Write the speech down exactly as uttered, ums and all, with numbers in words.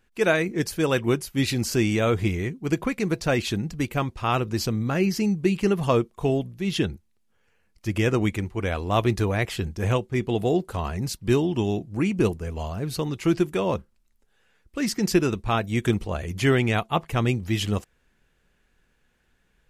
G'day, it's Phil Edwards, Vision C E O here, with a quick invitation to become part of this amazing beacon of hope called Vision. Together we can put our love into action to help people of all kinds build or rebuild their lives on the truth of God. Please consider the part you can play during our upcoming Vision of